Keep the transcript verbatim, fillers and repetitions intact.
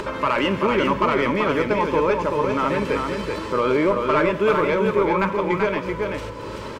Para bien tuyo, no para bien mío. Yo tengo todo hecho, afortunadamente. Pero lo digo para bien tuyo porque es un tío con unas condiciones